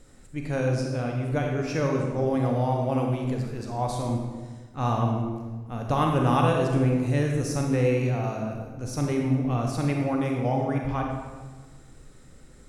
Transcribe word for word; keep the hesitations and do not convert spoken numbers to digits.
because uh, you've got your shows rolling along. One a week is, is awesome. Um, uh, Don Venata is doing his the Sunday uh, the Sunday uh, Sunday morning long read pod.